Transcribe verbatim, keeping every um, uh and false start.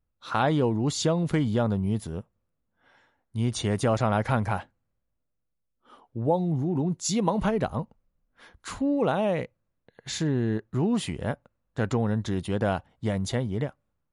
还有如香妃一样的女子，你且叫上来看看。汪如龙急忙拍掌，出来是如雪。这众人只觉得眼前一亮，